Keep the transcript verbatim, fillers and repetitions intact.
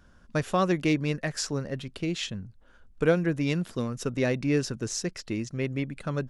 My father gave me an excellent education, but under the influence of the ideas of the sixties made me become a